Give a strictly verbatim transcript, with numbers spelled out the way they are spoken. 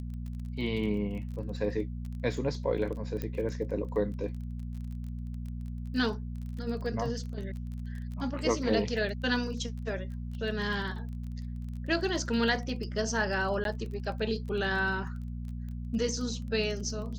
Y pues no sé si es un spoiler, no sé si quieres que te lo cuente. No, no me cuentes ¿No? spoiler. No, porque okay. sí me la quiero ver, suena muy chévere. Suena. Creo que no es como la típica saga o la típica película de suspenso.